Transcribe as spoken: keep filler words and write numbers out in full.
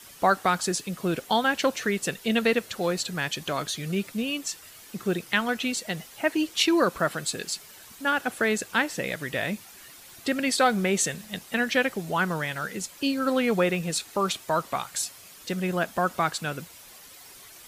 Bark boxes include all-natural treats and innovative toys to match a dog's unique needs, including allergies and heavy chewer preferences. Not a phrase I say every day. Dimity's dog Mason, an energetic Weimaraner, is eagerly awaiting his first Bark box. Dimity let BarkBox know the